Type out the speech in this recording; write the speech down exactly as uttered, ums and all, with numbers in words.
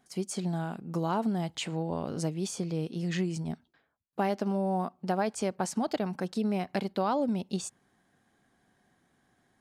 действительно главное, от чего зависели их жизни. Поэтому давайте посмотрим, какими ритуалами и